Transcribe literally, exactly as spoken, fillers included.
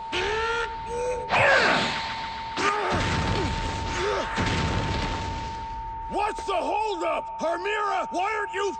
What's the holdup? Harmira, why aren't you